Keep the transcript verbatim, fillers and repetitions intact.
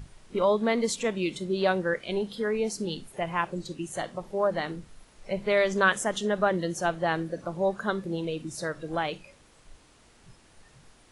The old men distribute to the younger any curious meats that happen to be set before them, if there is not such an abundance of them that the whole company may be served alike.